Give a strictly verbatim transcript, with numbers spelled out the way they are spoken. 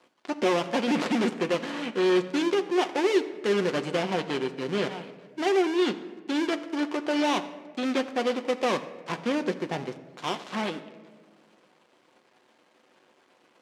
ちょっと分かりにくいんですけど、えー、侵略が多いというのが時代背景ですよね。なのに侵略することや侵略されることを避けようとしてたんですか？はい。